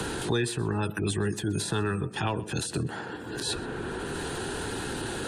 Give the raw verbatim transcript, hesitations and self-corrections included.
Place a rod goes right through the center of the power piston. So